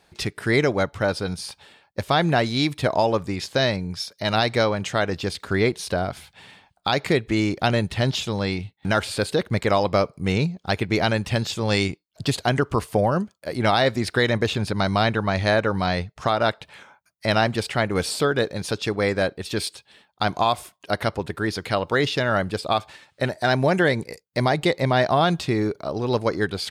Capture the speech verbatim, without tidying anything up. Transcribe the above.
to create a web presence, if I'm naive to all of these things and I go and try to just create stuff, I could be unintentionally narcissistic, make it all about me. I could be unintentionally just underperform. You know, I have these great ambitions in my mind or my head or my product, and I'm just trying to assert it in such a way that it's just, I'm off a couple degrees of calibration, or I'm just off. And, and I'm wondering, am I get, am I on to a little of what you're describing?